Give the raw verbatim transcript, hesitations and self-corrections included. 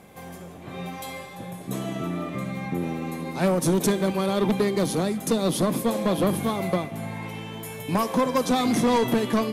Aiwa tinotenda Mwari ari kudenga zvaita zvafamba zvafamba. Makorokota amusoro peka